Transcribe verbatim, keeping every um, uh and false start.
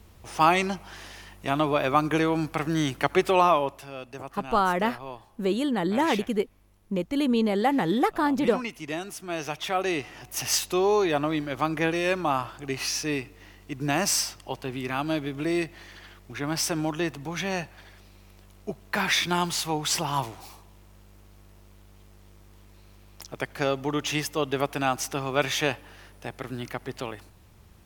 Fajn. Janovo evangelium první kapitola od devatenáctého அப்பாடா வெயில் நல்லா அடிக்குது. நெத்திலி மீன் எல்லாம் நல்லா காஞ்சிடும். Minulý týden jsme začali cestu Janovým evangeliem a když si i dnes otevíráme Biblii, můžeme se modlit: Bože, ukaž nám svou slávu. A tak budu číst od devatenáctého verše té první kapitoly.